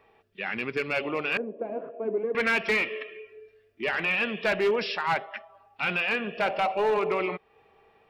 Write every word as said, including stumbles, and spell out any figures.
يعني مثل ما يقولون انت اخطب لابنتك، يعني انت بوسعك ان انت تقود الم...